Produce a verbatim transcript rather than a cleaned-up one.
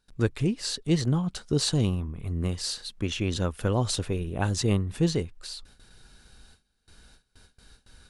The case is not the same in this species of philosophy as in physics.